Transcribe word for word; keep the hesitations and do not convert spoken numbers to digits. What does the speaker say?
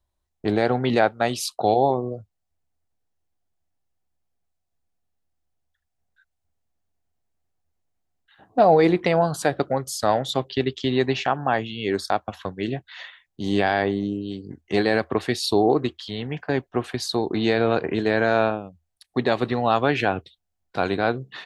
Ele era humilhado na escola. Não, ele tem uma certa condição, só que ele queria deixar mais dinheiro, sabe, para a família. E aí ele era professor de química e professor e ela, ele era cuidava de um lava-jato, tá ligado?